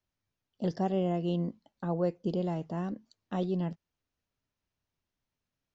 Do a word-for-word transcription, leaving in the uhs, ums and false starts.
Elkarreragin hauek direla eta, haien arteko harremanak ere.